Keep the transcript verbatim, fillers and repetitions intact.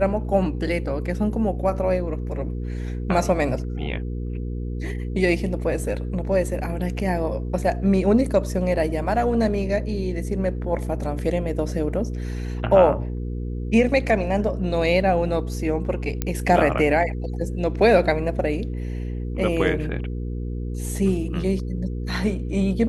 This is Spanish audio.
ramo completo, que son como cuatro euros por más o Ay, menos. Dios mío. Y yo dije, no puede ser, no puede ser, ¿ahora qué hago? O sea, mi única opción era llamar a una amiga y decirme, porfa, transfiéreme dos euros, o Ajá, irme caminando no era una opción porque es claro, carretera, entonces no puedo caminar por ahí. no puede Em, ser. sí, y yo Mm. dije, no, ay, y yo